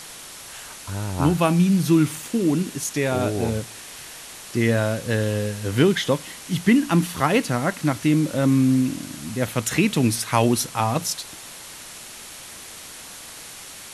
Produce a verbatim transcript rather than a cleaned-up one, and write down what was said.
Ah. Novaminsulfon ist der, oh. äh, der äh, Wirkstoff. Ich bin am Freitag, nachdem ähm, der Vertretungshausarzt